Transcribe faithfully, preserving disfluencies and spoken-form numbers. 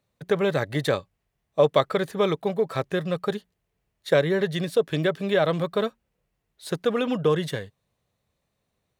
ଯେତେବେଳେ ରାଗିଯାଅ, ଆଉ ପାଖରେ ଥିବା ଲୋକଙ୍କୁ ଖାତିର ନକରି ଚାରିଆଡ଼େ ଜିନିଷ ଫିଙ୍ଗାଫିଙ୍ଗି ଆରମ୍ଭ କର, ସେତେବେଳେ ମୁଁ ଡରିଯାଏ ।